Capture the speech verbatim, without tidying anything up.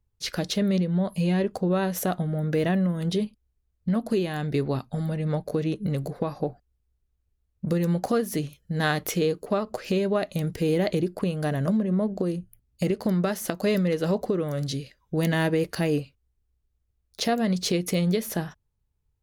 kika ky'emirimo ei arikubaasa omu mbeera nungi n'okuyambibwa omurimo kuri niguhwaho. Buri mukozi naateekwa kuheebwa empeera erikwingana n'omurimo gwe erikumubaasa kweyemerezaho kurungi we n'ab'eka ye. Kyaba nikyetengyesa